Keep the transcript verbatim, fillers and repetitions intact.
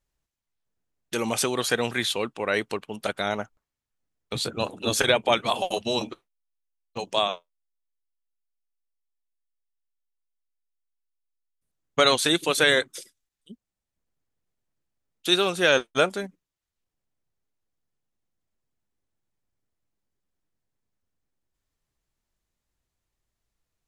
De lo más seguro sería un resort por ahí, por Punta Cana. Entonces, no, no sería para el bajo mundo, no para... Pero sí, fuese... Sí, don, sí, adelante.